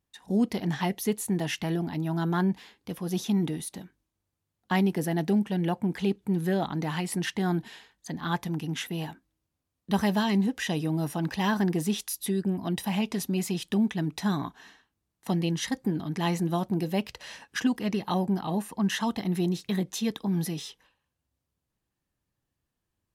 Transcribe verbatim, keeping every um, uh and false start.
ruhte in halbsitzender Stellung ein junger Mann, der vor sich hindöste. Einige seiner dunklen Locken klebten wirr an der heißen Stirn, sein Atem ging schwer. Doch er war ein hübscher Junge von klaren Gesichtszügen und verhältnismäßig dunklem Teint. Von den Schritten und leisen Worten geweckt, schlug er die Augen auf und schaute ein wenig irritiert um sich.